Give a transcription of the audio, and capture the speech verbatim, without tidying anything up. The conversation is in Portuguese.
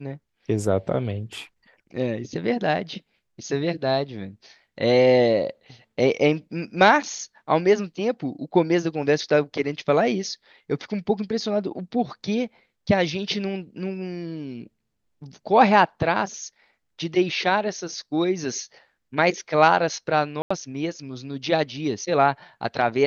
né? Exatamente. É, isso é verdade. Isso é verdade, velho. É, é, é- mas, ao mesmo tempo, o começo da conversa que eu estava querendo te falar é isso. Eu fico um pouco impressionado o porquê que a gente não, não corre atrás de deixar essas coisas mais claras para nós mesmos no dia a dia, sei lá, através